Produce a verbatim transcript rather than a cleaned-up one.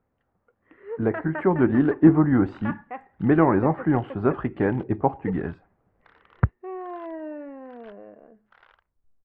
La culture de l'île évolue aussi, mêlant les influences africaines et portugaises.